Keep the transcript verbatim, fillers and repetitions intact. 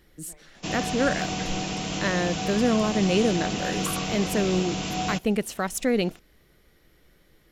That's Europe. Uh, those are a lot of NATO members. And so I think it's frustrating